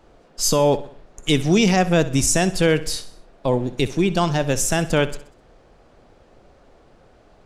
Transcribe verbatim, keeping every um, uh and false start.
So if we have a decentered, or if we don't have a centered